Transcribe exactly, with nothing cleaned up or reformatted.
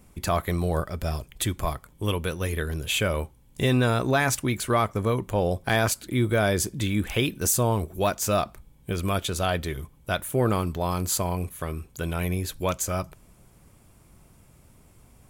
Be talking more about Tupac a little bit later in the show. In uh, last week's Rock the Vote poll, I asked you guys, do you hate the song What's Up as much as I do? That Four Non Blondes song from the nineties, What's Up?